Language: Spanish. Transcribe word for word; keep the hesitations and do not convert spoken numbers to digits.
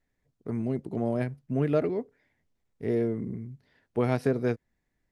Es muy, como es muy largo, em, puedes hacer desde